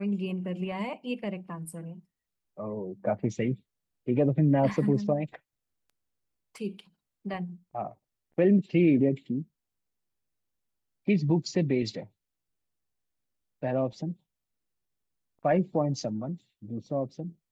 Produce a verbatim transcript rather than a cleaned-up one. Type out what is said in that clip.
Point gain कर लिया है, ये करेक्ट आंसर है। ओ काफी सही। ठीक है, तो फिर मैं आपसे पूछता हूँ एक। ठीक है, डन। हाँ, फिल्म थ्री इडियट की किस बुक से बेस्ड है? पहला ऑप्शन फाइव पॉइंट समवन, दूसरा ऑप्शन